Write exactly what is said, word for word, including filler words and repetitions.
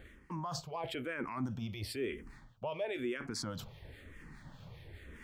must-watch event on the B B C. While many of the episodes